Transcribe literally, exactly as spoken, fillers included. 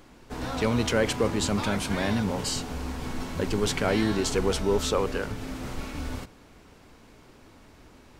The only tracks probably sometimes from animals. Like there was coyotes, there was wolves out there.